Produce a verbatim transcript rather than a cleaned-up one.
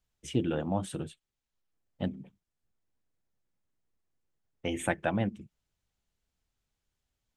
decirlo, de monstruos. En- Exactamente.